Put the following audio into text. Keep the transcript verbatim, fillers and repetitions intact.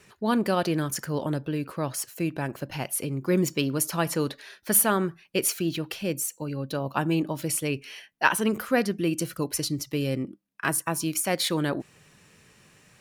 One Guardian article on a Blue Cross food bank for pets in Grimsby was titled, "For some, it's feed your kids or your dog." I mean, obviously, that's an incredibly difficult position to be in. As as you've said, Shauna,